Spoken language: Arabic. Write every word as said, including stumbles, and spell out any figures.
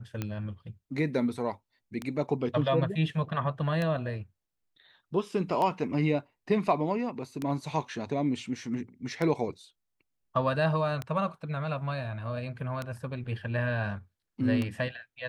في الملوخية. جدا بصراحه. بتجيب بقى طب كوبايتين لو شوربه. مفيش ممكن احط مية ولا ايه؟ بص انت اه تم- هي تنفع بميه، بس ما انصحكش، هتبقى مش مش مش, مش حلوه خالص. هو ده هو طب انا كنت بنعملها بمية، يعني هو يمكن هو ده السبب اللي بيخليها زي امم. سايلة